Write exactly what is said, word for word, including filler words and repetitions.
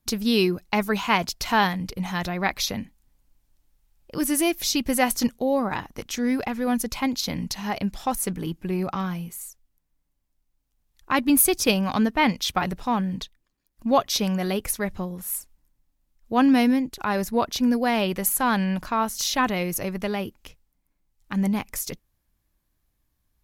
to view every head turned in her direction. It was as if she possessed an aura that drew everyone's attention to her impossibly blue eyes. I'd been sitting on the bench by the pond, watching the lake's ripples. One moment I was watching the way the sun cast shadows over the lake, and the next